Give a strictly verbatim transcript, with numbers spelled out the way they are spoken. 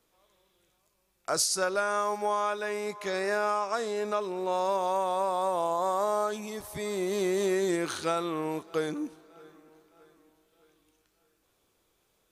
السلام عليك يا عين الله في خلقه